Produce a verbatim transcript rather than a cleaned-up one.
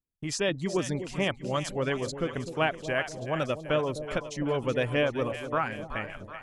He said you was in camp once where they was cooking flapjacks and one of the fellows cut you over the head with a frying pan.